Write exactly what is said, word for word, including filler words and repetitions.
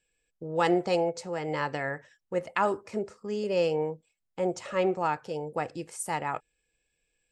one thing to another without completing and time blocking what you've set out.